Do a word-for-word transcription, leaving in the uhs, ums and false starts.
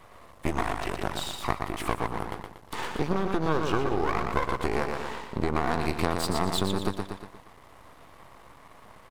Vi meinte das faktisch verwundert. Ich meinte nur so, antwortete er, indem er einige Kerzen anzündete.